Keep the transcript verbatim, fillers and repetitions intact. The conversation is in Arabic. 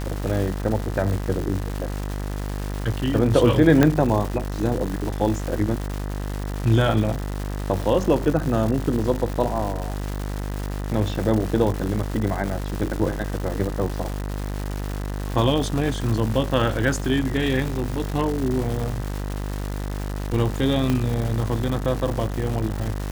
ربنا يكرمك وتعمل كده باذن الله. اكيد طب انت ان شاء قلت لي ان الله. انت ما طلعتش دهب قبل كده خالص تقريبا. لا لا. طب خلاص لو كده احنا ممكن نظبط طلعه احنا والشباب وكده، واكلمك تيجي معانا تشوف الاجواء هناك، هتعجبك قوي بصراحه. خلاص ماشي نظبطها، اجازة العيد جاية اهي نظبطها و... ولو كده ن- ناخد لنا تلات اربع ايام ولا حاجة.